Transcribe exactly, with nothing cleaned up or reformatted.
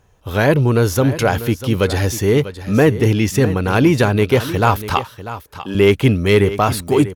غیر منظم ٹریفک کی وجہ سے میں دہلی سے منالی جانے کے خلاف تھا، لیکن میرے پاس کوئی